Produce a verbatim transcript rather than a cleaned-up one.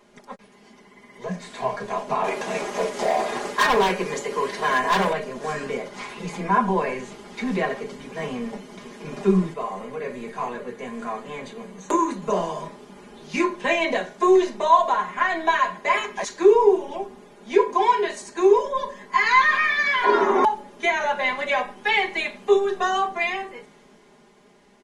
Let's talk about Bobby playing football. I don't like it, Mister Coach Klein. I don't like it one bit. You see, my boy is too delicate to be playing foosball, or whatever you call it, with them gargantuans. Foosball? You playing the foosball behind my back? School? You going to school? Ah! Galloping with your fancy foosball friends.